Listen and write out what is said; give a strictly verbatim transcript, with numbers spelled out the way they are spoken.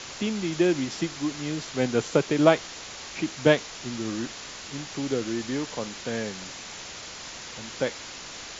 team leader received good news when the satellite tripped back into, into the radio contents. Contact